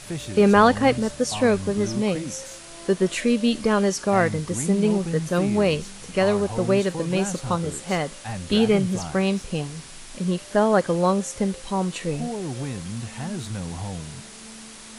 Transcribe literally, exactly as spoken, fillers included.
The Amalekite met the stroke with his mace, but the tree beat down his guard and descending with its own weight, together with the weight of the mace upon his head, beat in his brain pan, and he fell like a long-stemmed palm tree. Poor wind has no home.